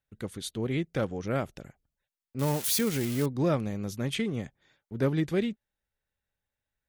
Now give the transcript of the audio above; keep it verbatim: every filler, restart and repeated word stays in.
истории того же автора. Но все же ее главное назначение — удовлетворить